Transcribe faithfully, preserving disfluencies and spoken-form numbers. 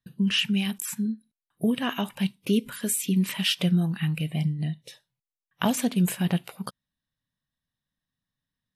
Rückenschmerzen oder auch bei depressiven Verstimmungen angewendet. Außerdem fördert Progression